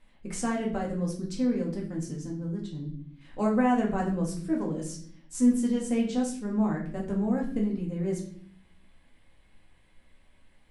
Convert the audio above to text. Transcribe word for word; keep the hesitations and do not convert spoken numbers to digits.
excited by the most material differences in religion, or rather by the most frivolous, since it is a just remark that the more affinity there is